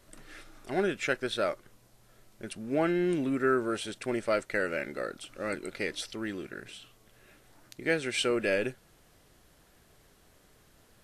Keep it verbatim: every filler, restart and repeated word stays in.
I wanted to check this out. It's one looter versus twenty-five caravan guards. Alright, okay, it's three looters. You guys are so dead.